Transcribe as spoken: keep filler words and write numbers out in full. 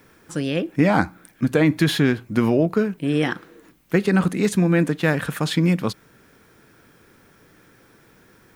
Atelier? Ja, meteen tussen de wolken. Ja. Weet je nog het eerste moment dat jij gefascineerd was?